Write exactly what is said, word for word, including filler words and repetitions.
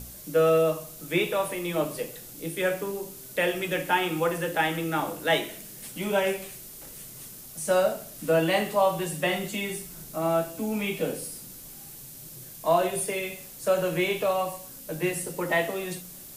the weight of any object. If you have to tell me the time, what is the timing now? Like you write, sir, the length of this bench is uh, two meters. Or you say, sir, the weight of this potato is